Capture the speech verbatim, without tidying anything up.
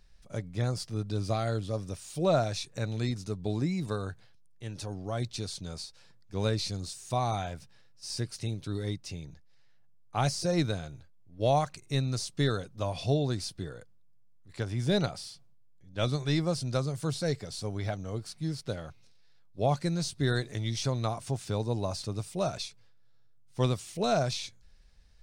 against the desires of the flesh and leads the believer into righteousness. Galatians five, sixteen through eighteen. I say then, walk in the Spirit, the Holy Spirit, because he's in us. He doesn't leave us and doesn't forsake us, so we have no excuse there. Walk in the Spirit, and you shall not fulfill the lust of the flesh. For the flesh